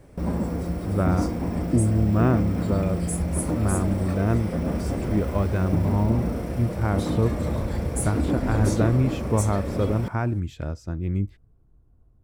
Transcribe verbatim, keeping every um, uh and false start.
و عموما و معمولا توی آدم ها این ترس ها بخش اعظمیش با حرف زدن حل میشه اصلا. یعنی